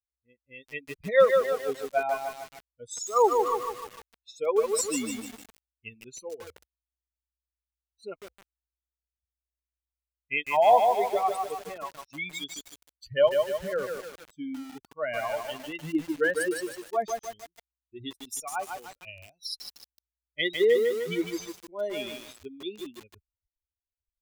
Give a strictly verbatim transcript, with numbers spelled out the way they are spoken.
And, and, and the parable is about a sower sowing seed in the soil. Simple. In all three gospel accounts, Jesus tells the parable to the crowd, and then he addresses his question that his disciples asked, and then he explains the meaning of it.